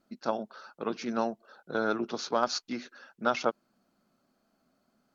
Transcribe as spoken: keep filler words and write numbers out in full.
i całą rodziną Lutosławskich. Nasza